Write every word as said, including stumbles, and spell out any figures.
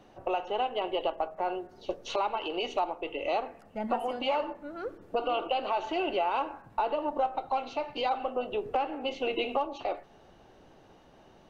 pelajaran yang dia dapatkan selama ini, selama P D R, dan kemudian mm-hmm. betul, dan hasilnya ada beberapa konsep yang menunjukkan misleading konsep.